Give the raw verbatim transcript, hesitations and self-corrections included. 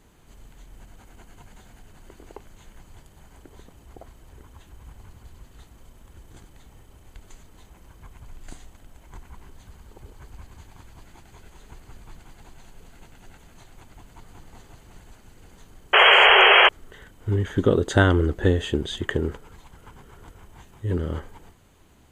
And if you've got the time and the patience, you can, you know,